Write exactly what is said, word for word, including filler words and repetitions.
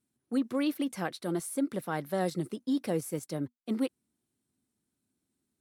We briefly touched on a simplified version of the ecosystem in which